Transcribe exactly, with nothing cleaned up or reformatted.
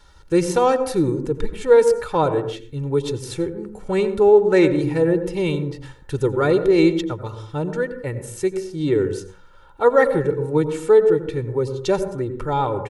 They saw, too, the picturesque cottage in which a certain quaint old lady had attained to the ripe age of a hundred and six years, a record of which Fredericton was justly proud.